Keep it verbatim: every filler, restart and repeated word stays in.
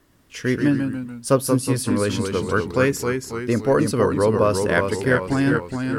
Treatment, Treatment substance use in relation to the workplace, the importance of a robust aftercare plan,